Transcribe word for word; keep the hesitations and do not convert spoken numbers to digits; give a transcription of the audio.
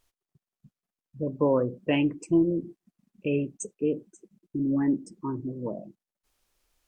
The boy thanked him, ate it, and went on his way.